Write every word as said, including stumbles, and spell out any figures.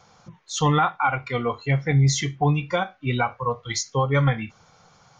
son la arqueología fenicio-púnica y la protohistoria mediterránea.